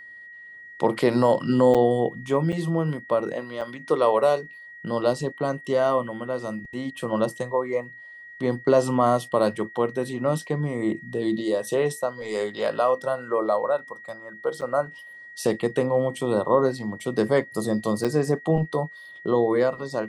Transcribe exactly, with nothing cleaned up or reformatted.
porque no, no, yo mismo en mi par- en mi ámbito laboral no las he planteado, no me las han dicho, no las tengo bien, bien plasmadas para yo poder decir, no, es que mi debilidad es esta, mi debilidad es la otra en lo laboral, porque a nivel personal sé que tengo muchos errores y muchos defectos, entonces ese punto lo voy a resaltar